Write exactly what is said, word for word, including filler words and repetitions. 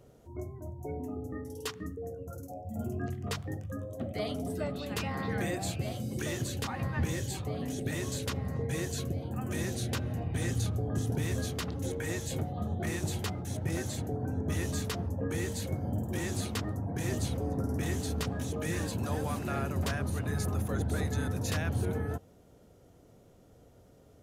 Thanks, ugly guy. Bitch, bitch, bitch, bitch, bitch, bitch, bitch, bitch, bitch, bitch, bitch, bitch, bitch, bitch, bitch, bitch, bitch. No, I'm not a rapper. This the first page of the chapter.